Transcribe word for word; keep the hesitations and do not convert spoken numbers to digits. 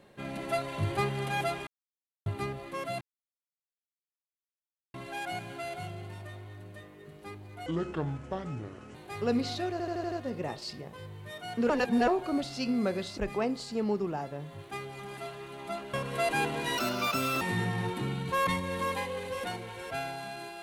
La campana. L'emissora de Gràcia. nou coma cinc megahertz, freqüència modulada.